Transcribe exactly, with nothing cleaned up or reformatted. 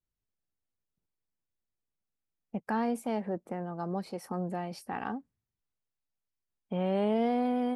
世界政府っていうのがもし存在したら、え